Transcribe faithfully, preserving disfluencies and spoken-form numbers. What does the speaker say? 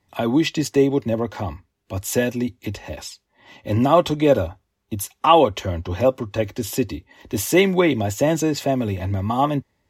I wish this day would never come, but sadly it has. And now together, it's our turn to help protect the city, the same way my Sansa is family and my mom and